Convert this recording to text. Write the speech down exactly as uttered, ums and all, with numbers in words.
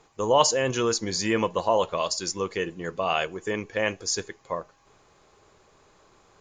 The Los Angeles Museum of the Holocaust is located nearby, within Pan Pacific Park.